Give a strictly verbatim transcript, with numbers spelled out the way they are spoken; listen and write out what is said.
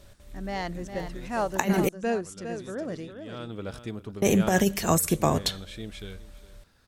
A man who's been through hell does not boast of his virility. Im Barik ausgebaut.